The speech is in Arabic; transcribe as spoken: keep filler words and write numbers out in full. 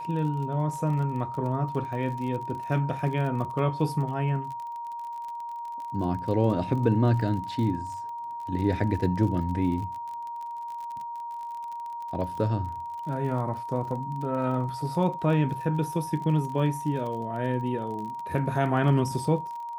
الأكل اللي هو مثلا المكرونات والحاجات دي، بتحب حاجة مكرونة بصوص معين؟ معكرونة، أحب الماك أند تشيز اللي هي حقة الجبن ذي، عرفتها؟ أيوة عرفتها. طب آه، صوصات، طيب بتحب الصوص يكون سبايسي أو عادي، أو بتحب حاجة معينة من الصوصات؟